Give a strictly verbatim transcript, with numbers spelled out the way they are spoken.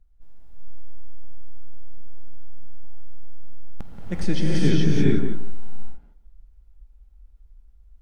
Excision two.